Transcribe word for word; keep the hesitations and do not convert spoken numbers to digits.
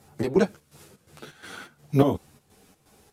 Kde bude? No,